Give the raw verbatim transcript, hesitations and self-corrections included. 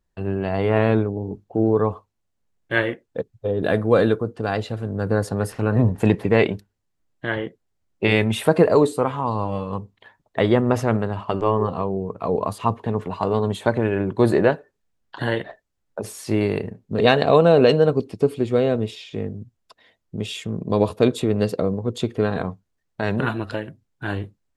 العيال والكورة. اي. الأجواء اللي كنت بعيشها في المدرسة مثلا في الابتدائي. اي. إيه، مش فاكر قوي الصراحة. أيام مثلا من الحضانة أو أو أصحاب كانوا في الحضانة، مش فاكر الجزء ده. اي. بس يعني أو أنا لأن أنا كنت طفل شوية، مش مش ما بختلطش بالناس أوي، ما كنتش اجتماعي أوي. فاهمني؟ فاهمك. اي. اي.